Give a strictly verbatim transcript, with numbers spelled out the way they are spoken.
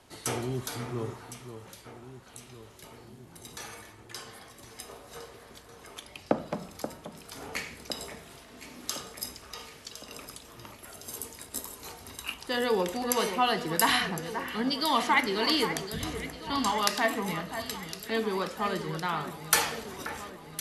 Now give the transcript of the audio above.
这是我姑给我挑了几个大的，我说你跟我刷几个例子，正好我要拍视频，他又给我挑了几个大的。